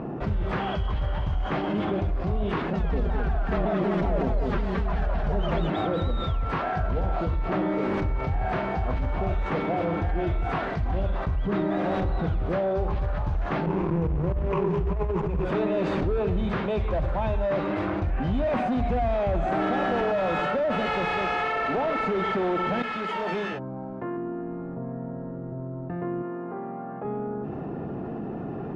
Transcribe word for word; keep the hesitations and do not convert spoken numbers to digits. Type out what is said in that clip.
Finish, will he make the final? Yes, he does. Samuel goes into six. one three two. Thank you, Slovenia.